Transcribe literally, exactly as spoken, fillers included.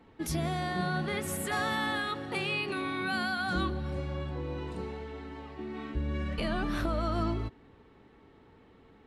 Tell there's something wrong. Your hope.